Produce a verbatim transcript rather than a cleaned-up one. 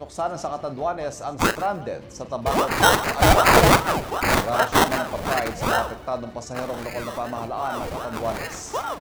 Tuksanan sa Catanduanes ang stranded sa Tabacan Port Island. Nagkakasyon ng pagkain sa mga apektadong pasaherong lokal na pamahalaan ng Catanduanes.